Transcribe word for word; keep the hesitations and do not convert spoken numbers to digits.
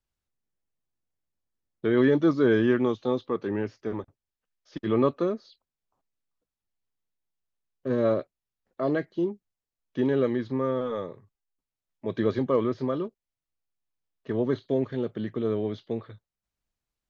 Te digo, y antes de irnos, estamos para terminar este tema. Si lo notas, eh, Anakin tiene la misma motivación para volverse malo que Bob Esponja en la película de Bob Esponja.